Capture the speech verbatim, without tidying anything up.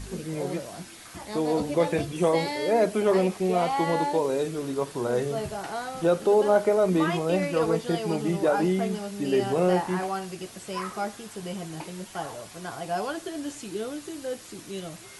Tô gostando de jogar. É, tô jogando com a turma do colégio, League of Legends. Já tô naquela mesma, né? Jogando sempre no vídeo ali, se levante. I wanted to get the same car key so they had nothing to fight over. Not like I want to sit in the seat, I want to sit in that seat, you know.